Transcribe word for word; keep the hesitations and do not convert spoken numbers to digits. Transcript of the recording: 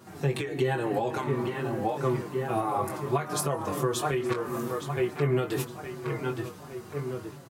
Thank you again and welcome. Again and welcome. Um, I'd like to start with the first paper, Hypnodif.